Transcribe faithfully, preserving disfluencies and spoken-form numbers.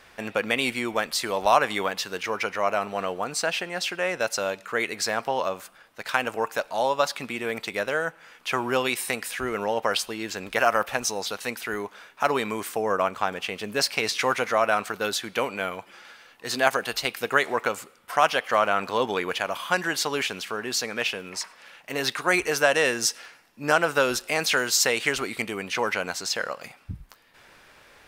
And, but many of you went to, a lot of you went to the Georgia Drawdown one oh one session yesterday. That's a great example of the kind of work that all of us can be doing together to really think through and roll up our sleeves and get out our pencils to think through how do we move forward on climate change. In this case, Georgia Drawdown, for those who don't know, is an effort to take the great work of Project Drawdown globally, which had one hundred solutions for reducing emissions. And as great as that is, none of those answers say, here's what you can do in Georgia necessarily.